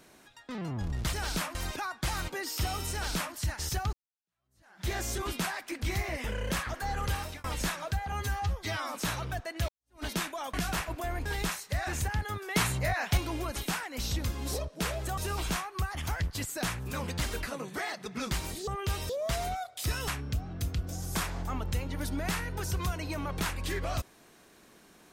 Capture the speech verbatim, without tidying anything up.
Pop, pop, it's showtime. Showtime. Guess who's back again? Oh, they don't know. Oh, they don't know. I bet they know as soon as we walk up. I'm wearing links, yeah. Designer mix, yeah. Inglewood's finest shoes. Whoop, whoop. Don't do harm, might hurt yourself. Known to give the color red the blues. I'm a dangerous man with some money in my pocket. Keep up.